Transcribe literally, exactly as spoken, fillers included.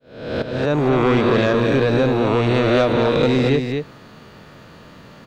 रंजन गोगोई को रंजन गोगोई ने आप नोट कर लीजिए।